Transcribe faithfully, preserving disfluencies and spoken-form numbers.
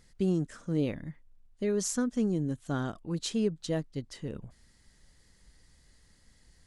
being clear, there was something in the thought which he objected to.